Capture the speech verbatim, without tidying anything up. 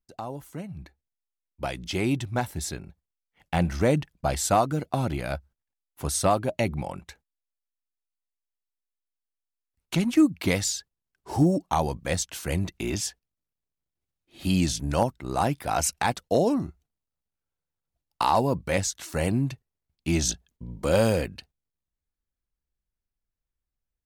Our Friend by Jade Matheson and read by Sagar Arya for Saga Egmont. Can you guess who our best friend is? He's not like us at all. Our best friend is Bird.